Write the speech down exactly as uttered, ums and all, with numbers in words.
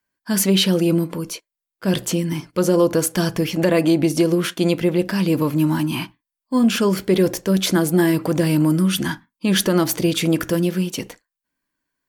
освещал ему путь. Картины, позолота статуй, дорогие безделушки не привлекали его внимания. Он шел вперед, точно зная, куда ему нужно, и что навстречу никто не выйдет.